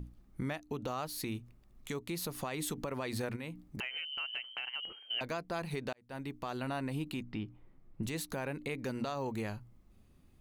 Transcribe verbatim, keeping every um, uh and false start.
मैं उदास ਸੀ ਕਿਉਂਕਿ ਸਫਾਈ ਸੁਪਰਵਾਈਜ਼ਰ ਨੇ ਲਗਾਤਾਰ ਹਿਦਾਇਤਾਂ ਦੀ ਪਾਲਣਾ ਨਹੀਂ ਕੀਤੀ, ਜਿਸ ਕਾਰਨ ਇਹ ਗੰਦਾ ਹੋ ਗਿਆ।